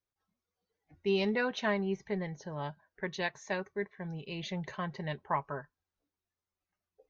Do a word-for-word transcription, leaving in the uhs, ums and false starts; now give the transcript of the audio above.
The Indo-Chinese Peninsula projects southward from the Asian continent proper.